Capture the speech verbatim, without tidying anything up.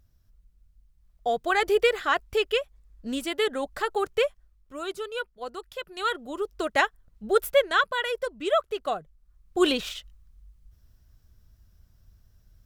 অপরাধীদের হাত থেকে নিজেদের রক্ষা করতে প্রয়োজনীয় পদক্ষেপ নেওয়ার গুরুত্বটা বুঝতে না পারাই তো বিরক্তিকর। পুলিশ